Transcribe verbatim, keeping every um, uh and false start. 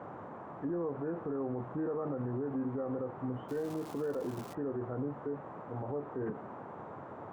iyo bavuye kureba umupira bananiwe biryamira ku musenyi kubera ibiciro bihanitse mu mahoteli